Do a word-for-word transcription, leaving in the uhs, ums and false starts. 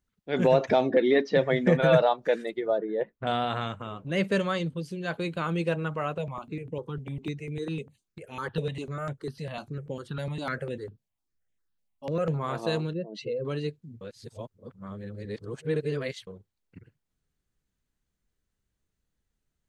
मैं बहुत काम कर लिया, छह महीनों में आराम करने की बारी है। हाँ हाँ हाँ, नहीं फिर वहाँ इन्फोसिस में जाकर काम ही करना पड़ा था। वहाँ की प्रॉपर ड्यूटी थी मेरी कि आठ बजे वहाँ किसी हालत में पहुंचना है मुझे, आठ बजे। और वहां से हाँ मुझे समझ छह बजे बस से हाँ मेरे मेरे दोस्त मेरे थे भाई।